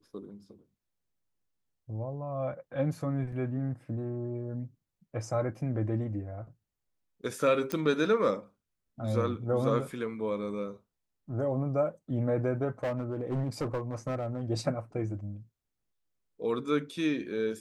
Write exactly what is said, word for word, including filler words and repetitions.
Sorayım sana. Valla en son izlediğim film Esaretin Bedeli'ydi ya. Esaretin Bedeli mi? Güzel Aynen. Ve onu güzel da film bu arada. ve onu da IMDb puanı böyle en yüksek olmasına rağmen geçen hafta izledim. Oradaki